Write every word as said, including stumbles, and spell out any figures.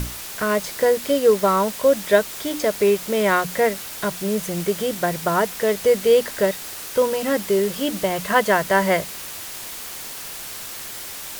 आजकल के युवाओं को ड्रग की चपेट में आकर अपनी जिंदगी बर्बाद करते देखकर तो मेरा दिल ही बैठा जाता है।